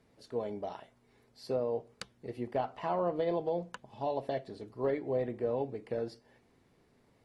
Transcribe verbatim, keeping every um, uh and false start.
is going by. So if you've got power available, a Hall effect is a great way to go, because